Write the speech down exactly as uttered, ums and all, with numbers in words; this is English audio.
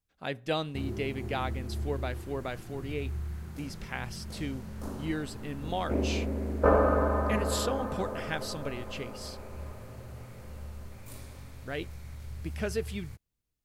I've done the David Goggins four by four by forty-eight these past two years in March. And it's so important to have somebody to chase, right? Because if you